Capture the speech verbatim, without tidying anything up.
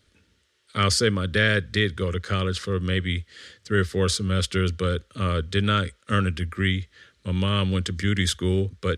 I'll say my dad did go to college for maybe three or four semesters, but uh, did not earn a degree. My mom went to beauty school, but